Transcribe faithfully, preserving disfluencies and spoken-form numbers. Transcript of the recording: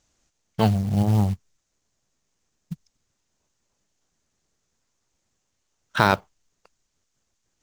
อ๋อครับ